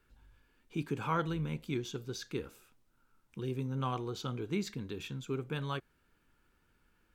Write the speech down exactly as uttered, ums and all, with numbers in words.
He could hardly make use of the skiff. Leaving the Nautilus under these conditions would have been like